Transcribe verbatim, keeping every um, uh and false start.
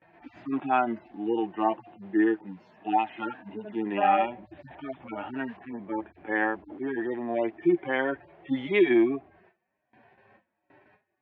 Sometimes a little drop of beer can splash up and hit you in the eye. It costs about one hundred twenty bucks a pair. We are giving away two pair to you